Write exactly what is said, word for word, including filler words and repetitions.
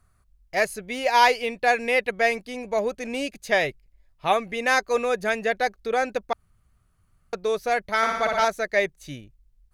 SBI. Internet banking बहुत नीक छैक। हम बिना कोनो झंझटक तुरन्त पाइ दोसर ठाम पठा सकैत छी।